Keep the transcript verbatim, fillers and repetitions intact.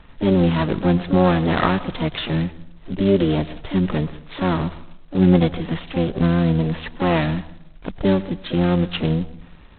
Then we have it once more in their architecture, beauty as temperance itself, limited to the straight line and the square, but built with geometry.